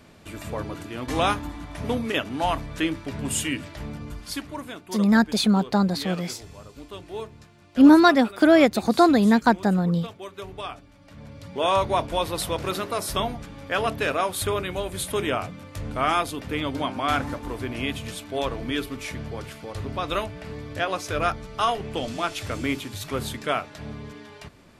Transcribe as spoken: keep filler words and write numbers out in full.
de forma triangular no menor tempo possível. Se porventura になってしまったんだそうです。今まで黒いやつほとんどいなかったのに。Logo após a sua apresentação, ela terá o seu animal vistoriado. Caso tenha alguma marca proveniente de espora ou mesmo de chicote fora do padrão, ela será automaticamente desclassificada.